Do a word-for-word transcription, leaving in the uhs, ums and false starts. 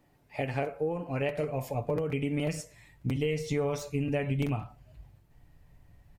had her own oracle of Apollo Didymeus Milesios in the Didyma.